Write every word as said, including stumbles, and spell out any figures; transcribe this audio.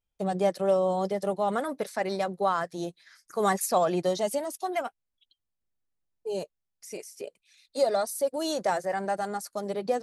che va dietro, lo- dietro co, ma non per fare gli agguati, come al solito, cioè si nascondeva. Sì, sì, sì. Io l'ho seguita, si era andata a nascondere dietro